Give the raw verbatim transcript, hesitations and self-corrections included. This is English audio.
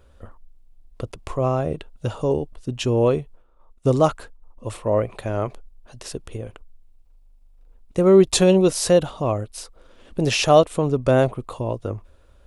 But the pride, the hope, the joy, the luck of Roaring Camp had disappeared. They were returning with sad hearts when the shout from the bank recalled them.